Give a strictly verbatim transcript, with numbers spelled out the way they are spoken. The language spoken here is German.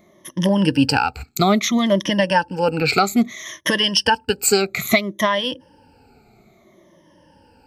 Wohngebiete ab. Neun Schulen und Kindergärten wurden geschlossen. Für den Stadtbezirk Fengtai